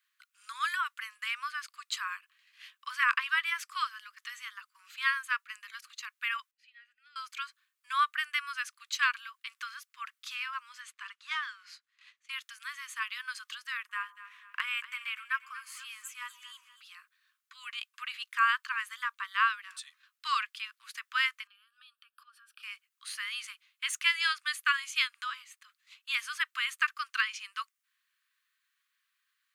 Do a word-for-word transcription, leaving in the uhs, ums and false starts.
no lo aprendemos a escuchar. O sea, hay varias cosas, lo que tú decías, la confianza, aprenderlo a escuchar, pero si nosotros no aprendemos a escucharlo, entonces ¿por qué vamos a estar guiados? ¿Cierto? Es necesario nosotros de verdad eh, tener una conciencia limpia, puri- purificada a través de la palabra, sí. Porque usted puede tener en mente cosas que usted dice, es que Dios me está diciendo esto, y eso se puede estar contradiciendo